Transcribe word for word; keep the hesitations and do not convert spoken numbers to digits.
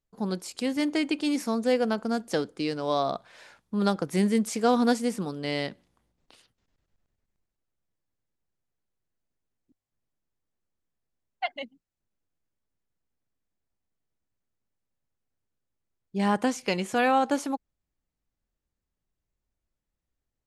この地球全体的に存在がなくなっちゃうっていうのは、もうなんか全然違う話ですもんね。いやー、確かにそれは私も